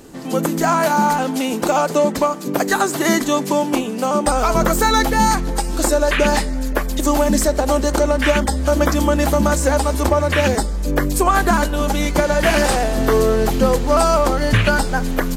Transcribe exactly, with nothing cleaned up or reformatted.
I just did joke for me, no man. I'm gonna sell like that, go sell like that. Even when they said I know they call on them, I make the money for myself, not to follow them. So I don't know me, call on them. The world is done.